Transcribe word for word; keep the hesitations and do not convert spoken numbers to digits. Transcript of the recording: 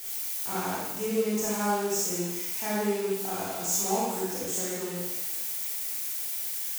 uh, getting into Hollis and having uh, a small group that we started with,